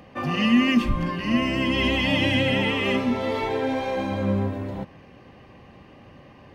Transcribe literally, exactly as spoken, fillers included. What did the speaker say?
dich lieb.